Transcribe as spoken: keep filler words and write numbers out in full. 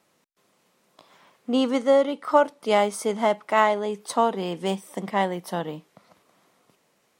Ni fydd y recordiau sydd heb gael eu torri fyth yn cael eu torri.